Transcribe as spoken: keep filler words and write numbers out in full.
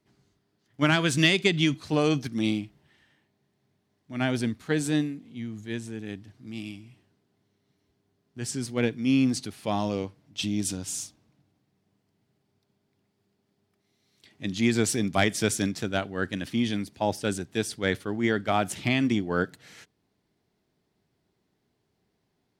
When I was naked, you clothed me. When I was in prison, you visited me. This is what it means to follow Jesus. And Jesus invites us into that work. In Ephesians, Paul says it this way, for we are God's handiwork,